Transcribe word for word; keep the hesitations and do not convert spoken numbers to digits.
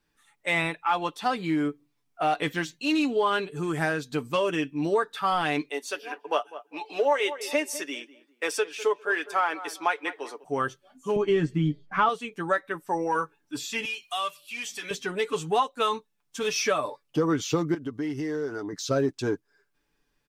And I will tell you, uh, if there's anyone who has devoted more time in such a, well, more intensity in such a short period of time, it's Mike Nichols, of course, who is the housing director for the city of Houston. Mister Nichols, welcome to the show. Trevor, it's so good to be here, and I'm excited to